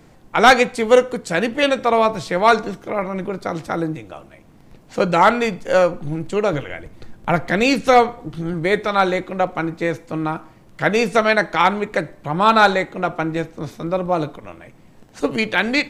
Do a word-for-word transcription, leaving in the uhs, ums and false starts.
అలాగే చివరకు చనిపోయిన తర్వాత శవాలు తీసుకురావడానికి కూడా చాలా ఛాలెంజింగ్గా ఉన్నాయి. సో దాన్ని చూడగలగాలి. అక్కడ కనీస వేతనాలు లేకుండా పనిచేస్తున్న, కనీసమైన కార్మిక ప్రమాణాలు లేకుండా పనిచేస్తున్న సందర్భాలు కూడా ఉన్నాయి. సో వీటన్నిటి